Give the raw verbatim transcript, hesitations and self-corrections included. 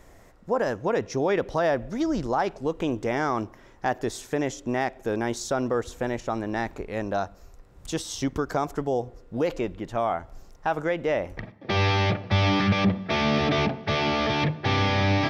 What a, what a joy to play. I really like looking down at this finished neck, the nice sunburst finish on the neck, and uh, just super comfortable, wicked guitar. Have a great day.